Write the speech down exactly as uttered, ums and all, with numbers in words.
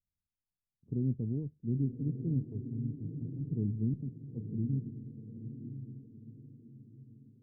Кроме того, следует совершенствовать роль женщин в посредничестве.